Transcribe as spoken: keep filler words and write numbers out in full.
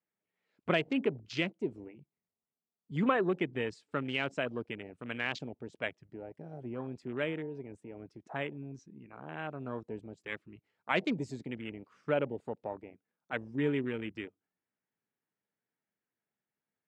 But I think objectively, you might look at this from the outside looking in, from a national perspective, be like, oh, the oh and two Raiders against the oh and two Titans. You know, I don't know if there's much there for me. I think this is going to be an incredible football game. I really, really do.